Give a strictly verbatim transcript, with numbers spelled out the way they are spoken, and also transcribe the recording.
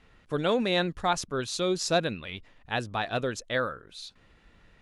For no man prospers so suddenly as by others' errors.